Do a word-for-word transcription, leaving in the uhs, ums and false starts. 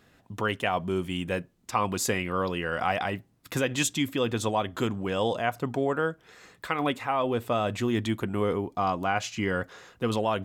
breakout movie that Tom was saying earlier. I, I because I just do feel like there's a lot of goodwill after Border. Kind of like how with uh, Julia Ducournau uh, last year, there was a lot of